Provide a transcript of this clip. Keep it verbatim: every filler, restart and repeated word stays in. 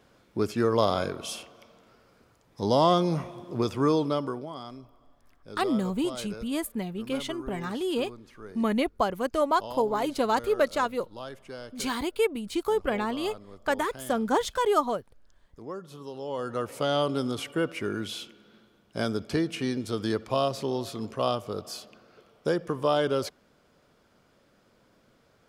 with your lives. Along with rule number one, આ નવી GPS navigation પ્રણાલીએ મને પર્વતોમાં ખોવાઈ જવાથી બચાવ્યો, જ્યારે કે બીજી કોઈ પ્રણાલીએ કદાચ સંઘર્ષ કર્યો હોત. The words of the Lord are found in the scriptures and the teachings of the apostles and prophets. They provide us